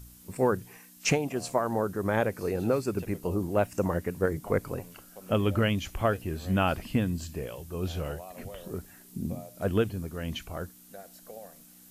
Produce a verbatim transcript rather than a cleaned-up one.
Ford changes far more dramatically, and those are the people who left the market very quickly. Uh, LaGrange Park is not Hinsdale. Those are. I lived in LaGrange Park.